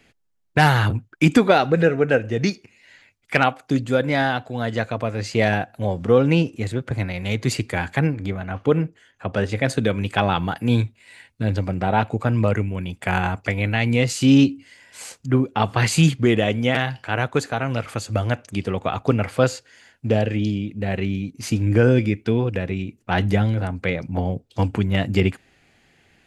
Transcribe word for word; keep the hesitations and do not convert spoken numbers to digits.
Nah, itu Kak, bener-bener. Jadi, kenapa tujuannya aku ngajak Kak Patricia ngobrol nih? Ya sebenarnya pengen nanya itu sih Kak. Kan gimana pun Kak Patricia kan sudah menikah lama nih. Dan sementara aku kan baru mau nikah. Pengen nanya sih, duh, apa sih bedanya? Karena aku sekarang nervous banget gitu loh kok. Aku nervous dari dari single gitu, dari lajang sampai mau mempunyai jadi